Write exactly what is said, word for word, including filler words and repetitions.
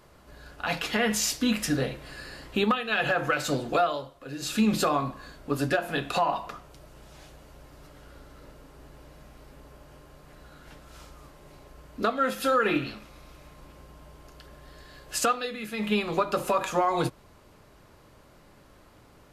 I can't speak today. He might not have wrestled well, but his theme song was a definite pop. Number thirty. Some may be thinking, what the fuck's wrong with